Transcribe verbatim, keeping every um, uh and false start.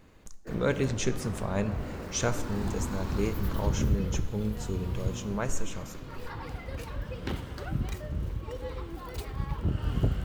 Im örtlichen Schützenverein schafften dessen Athleten auch schon den Sprung zu den deutschen Meisterschaften.